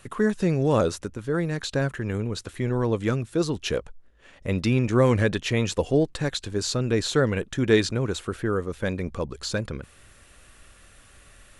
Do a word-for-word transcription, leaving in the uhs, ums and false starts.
The queer thing was that the very next afternoon was the funeral of young Fizzlechip, and Dean Drone had to change the whole text of his Sunday sermon at two days' notice for fear of offending public sentiment.